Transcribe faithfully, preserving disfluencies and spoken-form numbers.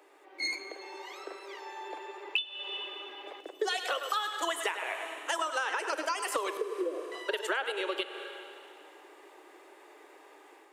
Like a moth to a zapper. I won't lie, I thought a dinosaur would... But if trapping you will get...